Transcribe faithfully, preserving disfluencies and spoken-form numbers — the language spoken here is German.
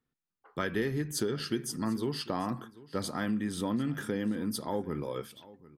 Bei der Hitze schwitzt man so stark, dass einem die Sonnencreme ins Auge läuft.